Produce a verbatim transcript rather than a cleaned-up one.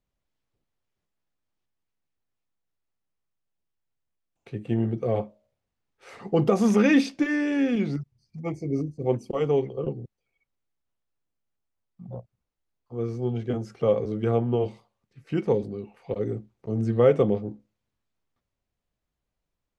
Okay, gehen wir mit A. Und das ist richtig! Das ist der Besitzer von zweitausend Euro. Ja, aber es ist noch nicht ganz klar. Also wir haben noch die viertausend Euro Frage. Wollen Sie weitermachen?